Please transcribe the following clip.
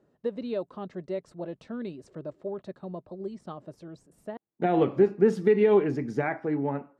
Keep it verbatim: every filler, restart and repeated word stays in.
The video contradicts what attorneys for the four Tacoma police officers said. Now look, this, this video is exactly what